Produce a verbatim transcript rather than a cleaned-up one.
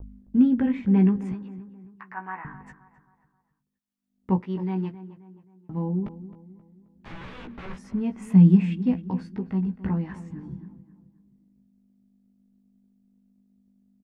nýbrž nenuceně a kamarádsky. Pokývne někou, směv se ještě o stupeň projasní.